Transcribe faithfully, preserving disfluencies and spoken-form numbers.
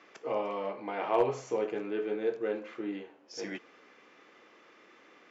Uh, my house, so I can live in it rent free. So